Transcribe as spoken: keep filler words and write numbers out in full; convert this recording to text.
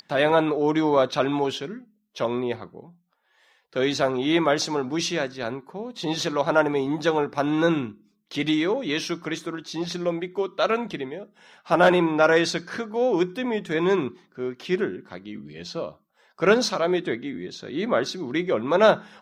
다양한 오류와 잘못을 정리하고 더 이상 이 말씀을 무시하지 않고 진실로 하나님의 인정을 받는 길이요 예수 그리스도를 진실로 믿고 따른 길이며 하나님 나라에서 크고 으뜸이 되는 그 길을 가기 위해서 그런 사람이 되기 위해서 이 말씀이 우리에게 얼마나